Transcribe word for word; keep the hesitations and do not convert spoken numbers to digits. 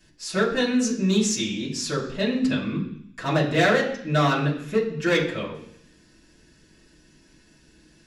Serpens nisi serpentum comederit non fit Draco.